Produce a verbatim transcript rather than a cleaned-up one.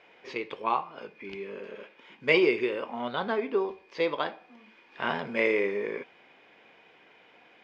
C'est trois, puis, euh, mais euh, on en a eu d'autres, c'est vrai. Hein, mais...